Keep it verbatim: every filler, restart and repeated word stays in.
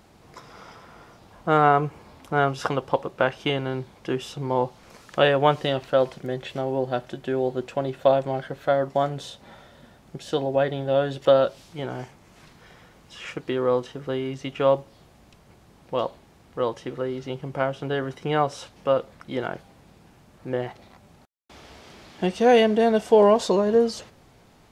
Um, I'm just going to pop it back in and do some more. Oh yeah, one thing I failed to mention, I will have to do all the twenty-five microfarad ones. I'm still awaiting those, but you know, it should be a relatively easy job. Well, relatively easy in comparison to everything else, but you know, meh. Okay, I'm down to four oscillators.